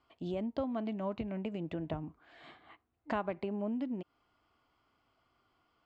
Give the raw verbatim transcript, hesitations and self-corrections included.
ఎంతోమంది నోటి నుండి వింటుంటాము. కాబట్టి ముందు